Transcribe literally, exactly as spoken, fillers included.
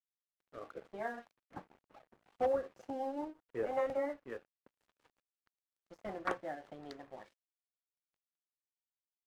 Okay. If they're fourteen yeah. and under, yeah. just send them right there if they need an abortion.